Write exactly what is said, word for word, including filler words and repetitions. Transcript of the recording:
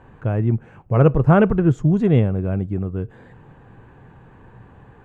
കാര്യം വളരെ പ്രധാനപ്പെട്ടൊരു സൂചനയാണ് കാണിക്കുന്നത്.